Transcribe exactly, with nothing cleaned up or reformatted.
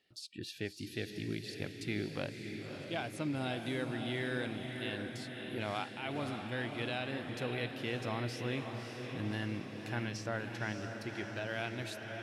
It's just fifty fifty. We just kept two, but yeah, it's something that I do every year, and, and you know, I, I wasn't very good at it until we had kids, honestly, and then kind of started trying to, to get better at it. And there's